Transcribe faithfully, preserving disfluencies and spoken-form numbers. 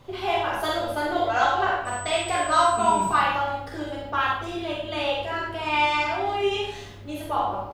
เพลงแบบสนุกสนุกแล้วเราแบบมาเต้นกันรอบกองไฟตอนกลางคืนเป็นปาร์ตี้เล็กๆก็แกอุ้ยนี่จะบอกว่า